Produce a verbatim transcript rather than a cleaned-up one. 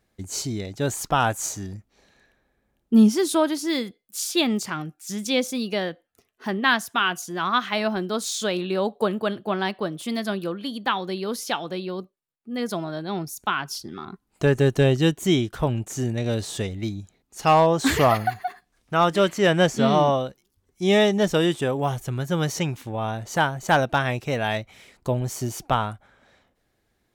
气耶，就 S P A 池。你是说就是现场直接是一个很大的 S P A 池，然后还有很多水流滚滚滚来滚去那种有力道的、有小的、有那种的那种 S P A 池吗？对对对，就自己控制那个水力，超爽。然后就记得那时候、嗯、因为那时候就觉得哇怎么这么幸福啊，下下了班还可以来公司 S P A。